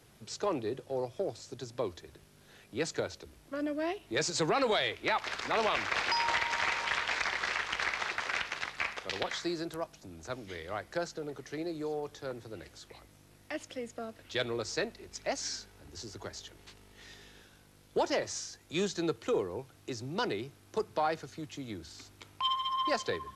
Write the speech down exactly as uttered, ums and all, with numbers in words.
Absconded or a horse that has bolted? Yes, Kirsten. Runaway? Yes, it's a runaway. Yep, another one. Got to watch these interruptions, haven't we? All right, Kirsten and Katrina, your turn for the next one. S, please, Bob. General assent, it's S, and this is the question. What S, used in the plural, is money put by for future use? Yes, David.